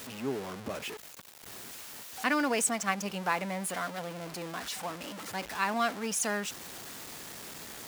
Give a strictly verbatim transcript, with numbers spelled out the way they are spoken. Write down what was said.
your budget. I don't want to waste my time taking vitamins that aren't really going to do much for me. Like, I want research.